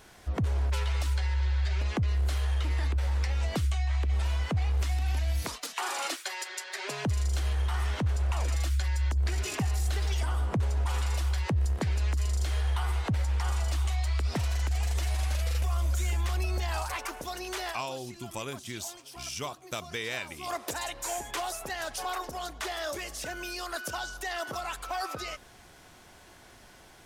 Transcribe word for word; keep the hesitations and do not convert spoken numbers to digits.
Alto-falantes J B L.